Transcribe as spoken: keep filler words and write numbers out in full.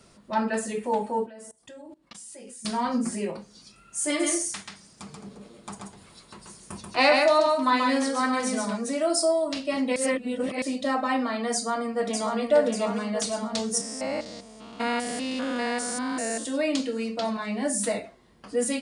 one plus three, four, four plus two, six, non-zero. Since f of minus one is non-zero, so we can derive theta by minus one in the denominator. We get minus one whole z and two into e power minus z. This is